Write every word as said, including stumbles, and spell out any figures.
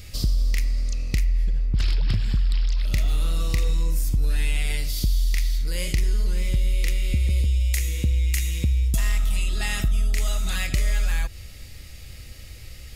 Oh, splash, let's do